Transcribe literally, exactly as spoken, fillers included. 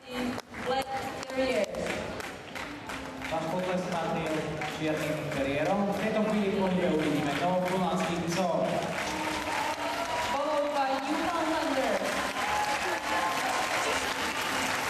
Black Terriers. Váš potlesk má čiernym teriérom. V tejto chvíli pôjde uvidíme novopolánskych psov. Followed by Newfoundlander.